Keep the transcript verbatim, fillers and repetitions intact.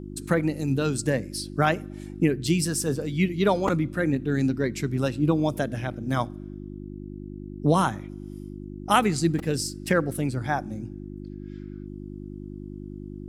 was pregnant in those days, right? You know, Jesus says, you, you don't want to be pregnant during the Great Tribulation. You don't want that to happen. Now, why? Obviously, because terrible things are happening.